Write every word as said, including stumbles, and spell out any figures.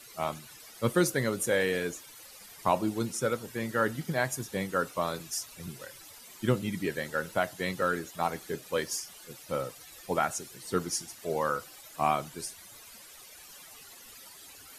Um, the first thing I would say is probably wouldn't set up a Vanguard. You can access Vanguard funds anywhere. You don't need to be a Vanguard. In fact, Vanguard is not a good place to, to hold assets or services for um, just